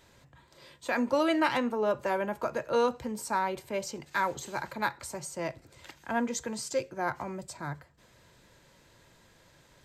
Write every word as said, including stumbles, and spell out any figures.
So I'm gluing that envelope there, and I've got the open side facing out so that I can access it. And I'm just going to stick that on my tag.